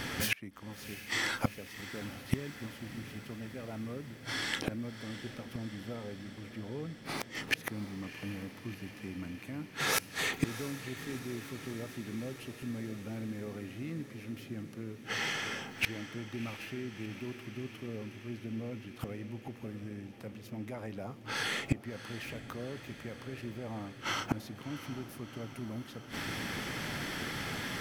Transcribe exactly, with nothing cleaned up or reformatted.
J'ai commencé à faire ce logiciel, puis ensuite je me suis tourné vers la mode, la mode dans le département du Var et du Bouches-du-Rhône, puisque ma première épouse était mannequin. Et donc j'ai fait des photographies de mode, surtout de maillot de bain de mes origines, et puis je me suis un peu, j'ai un peu démarché d'autres, d'autres entreprises de mode. J'ai travaillé beaucoup pour l'établissement Garella, et puis après Chacoc, et puis après j'ai ouvert un, un assez grand studio de photos à Toulon qui s'appelle